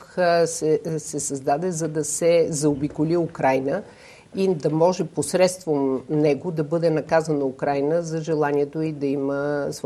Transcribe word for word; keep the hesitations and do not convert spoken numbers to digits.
се, се създаде, за да се заобиколи Украйна и да може посредством него да бъде наказана Украйна за желанието и да има